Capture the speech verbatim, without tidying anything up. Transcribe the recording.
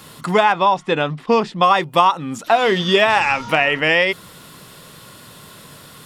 Grab Austin and push my buttons. Oh yeah, baby.